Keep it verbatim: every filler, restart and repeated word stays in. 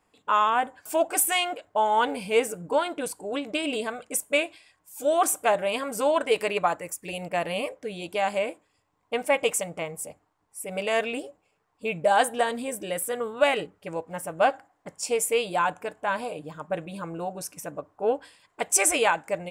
Are focusing on his going to school daily, हम इस पे फोर्स कर रहे हैं, हम जोर देकर ये बात एक्सप्लेन कर रहे हैं, तो ये क्या है, एम्फेटिक सेंटेंस है। Similarly he does learn his lesson well, कि वो अपना सबक अच्छे से याद करता है, यहाँ पर भी हम लोग उसके सबक को अच्छे से याद करने